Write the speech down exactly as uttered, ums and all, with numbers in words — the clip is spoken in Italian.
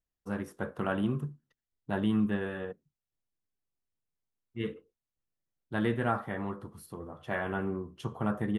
rispetto alla Lind. La Lind eh, e la Lederach è molto costosa, cioè è una cioccolatteria